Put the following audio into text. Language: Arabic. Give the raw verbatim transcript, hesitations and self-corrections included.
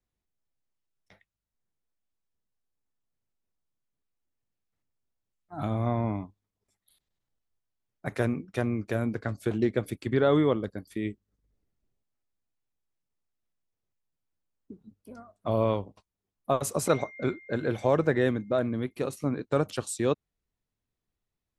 اه، كان كان كان ده كان في اللي كان في الكبير قوي ولا كان في ايه؟ اه، أص اصل الح- ال- ال- الحوار ده جامد بقى، ان ميكي اصلا الثلاث شخصيات.